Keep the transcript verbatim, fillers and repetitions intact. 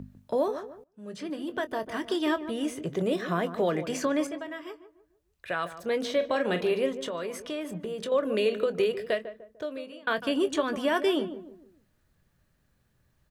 ओह, मुझे नहीं पता था कि यह पीस इतने हाई क्वालिटी सोने से बना है। क्राफ्ट्समैनशिप और मटेरियल चॉइस के इस बेजोड़ मेल को देखकर तो मेरी आंखें ही चौंधिया गईं।